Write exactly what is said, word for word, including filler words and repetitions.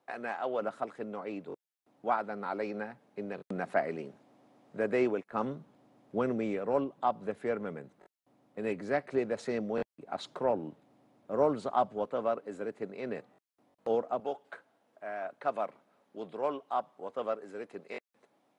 أنا أول خلق نعيده وعدا علينا إن كنا فاعلين. The day will come when we roll up the firmament in exactly the same way a scroll rolls up whatever is written in it, or a book uh, cover would roll up whatever is written in it.